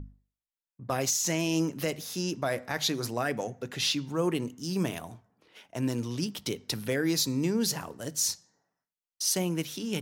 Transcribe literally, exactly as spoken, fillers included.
by saying that he, by actually it was libel, because she wrote an email and then leaked it to various news outlets saying that he had